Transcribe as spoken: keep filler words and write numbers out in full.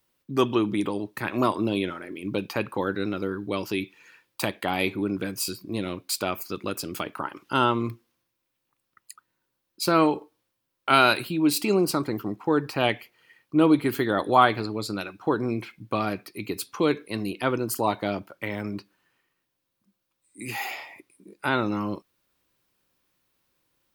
the Blue Beetle kind. Well, no, you know what I mean. But Ted Kord, another wealthy tech guy who invents, you know, stuff that lets him fight crime. Um, so uh, he was stealing something from Kord Tech. Nobody could figure out why because it wasn't that important, but it gets put in the evidence lockup, and I don't know.